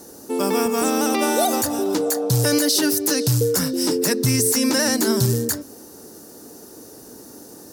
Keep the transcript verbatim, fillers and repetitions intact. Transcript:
بابا بابا أنا شفتك هدي سيمانة